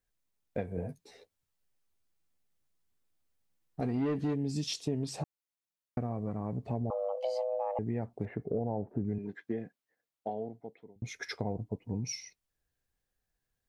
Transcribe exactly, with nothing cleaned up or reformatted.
Evet. Hani yediğimiz içtiğimiz hep beraber abi tamam. Bizim böyle bir yaklaşık on altı günlük bir Avrupa turumuz. Küçük Avrupa turumuz.